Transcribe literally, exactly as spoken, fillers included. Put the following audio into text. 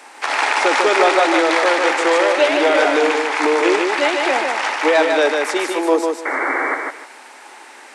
So good luck on your further tour. Thank You're you. On a new movie. Thank you. We have the T for Mus